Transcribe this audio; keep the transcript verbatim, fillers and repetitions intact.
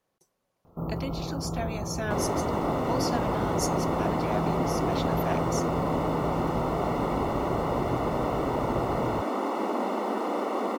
A digital stereo sound system also enhances Planetarium's special effects.